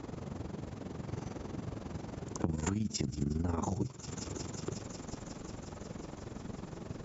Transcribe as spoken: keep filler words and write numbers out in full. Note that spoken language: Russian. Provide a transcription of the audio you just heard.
выйти нахуй.